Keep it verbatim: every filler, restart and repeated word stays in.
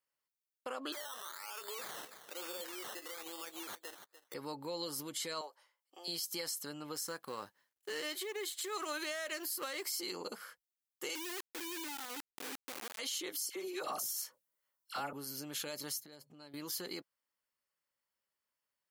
«Проблема, Аргус», — разразился древний магистр. Его голос звучал неестественно высоко. «Ты чересчур уверен в своих силах. Ты не принимаешь происходящее всерьез». Аргус в замешательстве остановился и